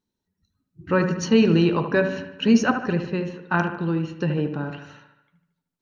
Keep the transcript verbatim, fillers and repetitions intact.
Roedd y teulu o Gyff Rhys ap Gruffydd, Arglwydd Deheubarth.